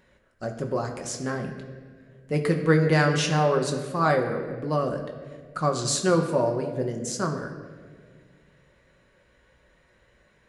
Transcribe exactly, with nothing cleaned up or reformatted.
like the blackest night. They could bring down showers of fire or blood, cause a snowfall even in summer.